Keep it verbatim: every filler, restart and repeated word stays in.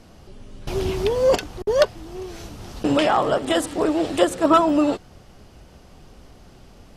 We all love Jessica. We want Jessica home. We want